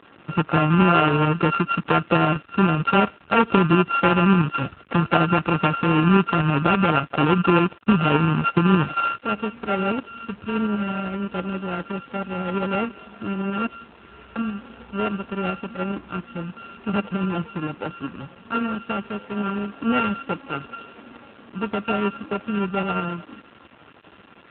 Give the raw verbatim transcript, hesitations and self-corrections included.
Sekarang defisit financiar au trebuit să rămână. În faza profesorului Mircea Moda de la Colegiul Mihai Eminescu. Acest proiect și prin intermediul acestor elevi minuni vor bucuria să primim acțiune. Vă primim posibil. Anul ăsta a fost un an neașteptat. După ce au ieșit copiii de la